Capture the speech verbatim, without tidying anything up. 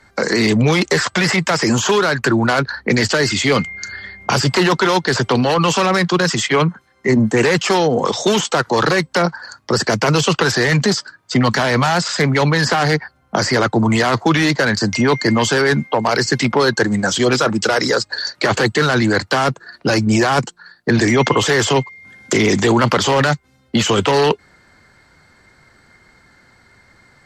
eh, muy explícita censura del tribunal en esta decisión. Así que yo creo que se tomó no solamente una decisión en derecho, justa, correcta, rescatando estos precedentes, sino que además se envió un mensaje hacia la comunidad jurídica en el sentido que no se deben tomar este tipo de determinaciones arbitrarias que afecten la libertad, la dignidad, el debido proceso eh, de una persona y sobre todo